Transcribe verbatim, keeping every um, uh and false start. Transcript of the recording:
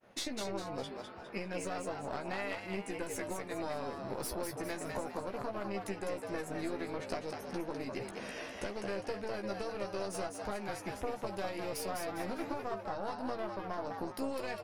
Ново i na zabavu, a ne niti da se gonimo osvojiti ne znam koliko vrhova, niti da ne znam jurimo šta god drugo vidjeti. Tako da je to bila jedna dobra doza planinarskih pohoda i osvajanja vrhova, pa odmora, pa malo kulture,